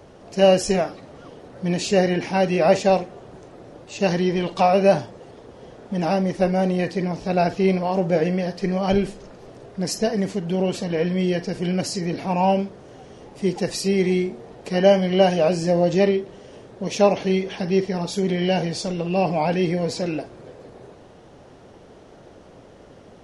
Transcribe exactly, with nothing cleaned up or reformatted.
التاسع من الشهر الحادي عشر شهر ذي القعدة من عام ثمانية وثلاثين وأربعمائة وألف نستأنف الدروس العلمية في المسجد الحرام في تفسير كلام الله عز وجل وشرح حديث رسول الله صلى الله عليه وسلم.